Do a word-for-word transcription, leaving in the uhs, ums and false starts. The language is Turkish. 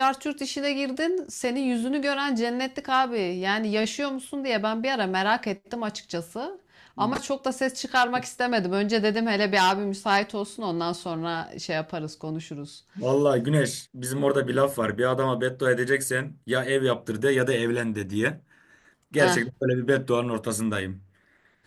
Çarçurt işine girdin. Senin yüzünü gören cennetlik abi. Yani yaşıyor musun diye ben bir ara merak ettim açıkçası. Ama çok da ses çıkarmak istemedim. Önce dedim hele bir abi müsait olsun ondan sonra şey yaparız konuşuruz. Vallahi Güneş, bizim orada bir laf var. Bir adama beddua edeceksen ya ev yaptır de ya da evlen de diye. Heh. Gerçekten böyle bir bedduanın ortasındayım.